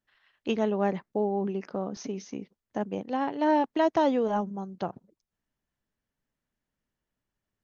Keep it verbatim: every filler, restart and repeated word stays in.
Ir a lugares públicos, sí, sí, también. La, la plata ayuda un montón.